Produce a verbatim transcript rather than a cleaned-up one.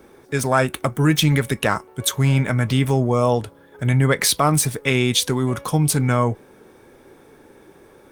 is like a bridging of the gap between a medieval world and a new expansive age that we would come to know